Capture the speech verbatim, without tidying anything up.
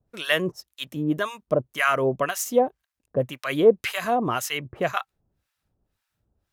lens इतीदं प्रत्यारोपणस्य कतिपयेभ्यः मासेभ्यः